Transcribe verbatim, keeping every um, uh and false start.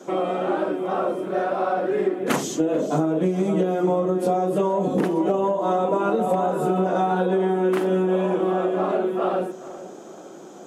علی مرتضی هولا ابوالفضل علی